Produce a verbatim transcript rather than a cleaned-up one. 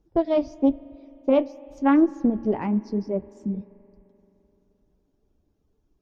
berechtigt, selbst Zwangsmittel einzusetzen.